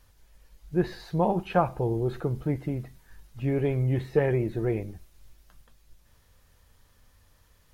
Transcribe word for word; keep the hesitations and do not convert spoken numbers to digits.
This small chapel was completed during Nyuserre's reign.